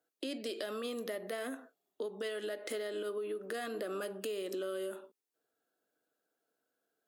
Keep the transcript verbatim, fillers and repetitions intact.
Idi Amin Dada obedo latelo lobo Uganda ma ger loyo.